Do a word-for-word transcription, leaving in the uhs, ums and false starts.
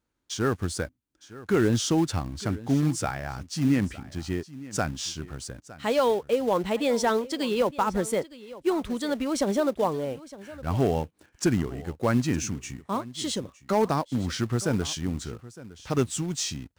十二 percent， 个人收藏像公仔啊、纪念品这些占十 percent， 还有哎，网台电商这个也有八 percent， 用途真的比我想象的广哎。然后哦，这里有一个关键数据啊，是什么？高达五十 percent 的使用者，他的租期